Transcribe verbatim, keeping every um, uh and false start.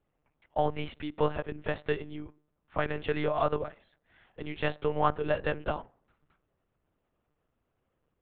All these people have invested in you, financially or otherwise, and you just don't want to let them down.